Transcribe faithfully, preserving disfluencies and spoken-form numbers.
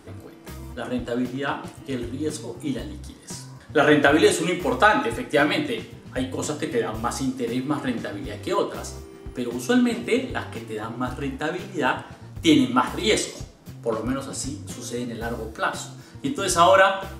en cuenta. La rentabilidad, el riesgo y la liquidez. La rentabilidad es muy importante, efectivamente. Hay cosas que te dan más interés, más rentabilidad que otras, pero usualmente las que te dan más rentabilidad tienen más riesgo. Por lo menos así sucede en el largo plazo. Y entonces ahora